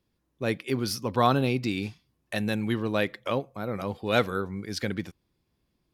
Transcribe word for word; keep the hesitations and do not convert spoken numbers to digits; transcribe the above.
Like it was LeBron and A D. And then we were like, oh, I don't know, whoever is going to be the